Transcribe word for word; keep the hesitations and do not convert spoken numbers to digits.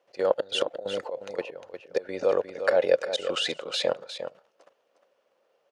dio en su único apoyo debido a lo precaria de su situación.